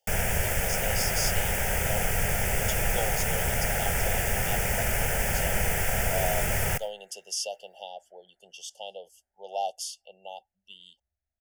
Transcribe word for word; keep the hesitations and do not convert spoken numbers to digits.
It's nice to see, you know, two goals going into halftime. So, uh, going into the second half where you can just kind of relax and not be